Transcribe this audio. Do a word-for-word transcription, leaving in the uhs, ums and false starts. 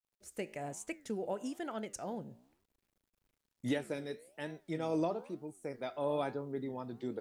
stick uh, stick to, or even on its own. Yes, and it's and you know a lot of people say that, oh, I don't really want to do the